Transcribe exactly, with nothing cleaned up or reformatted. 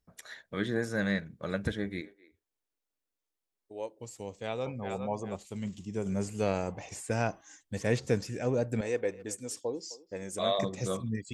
مفيش زي زمان، ولا انت شايف ايه؟ هو بص، هو فعلا هو معظم الافلام الجديده اللي نازله بحسها ما فيهاش تمثيل قوي قد ما هي بقت بيزنس خالص. يعني زمان اه كنت تحس ان بالظبط.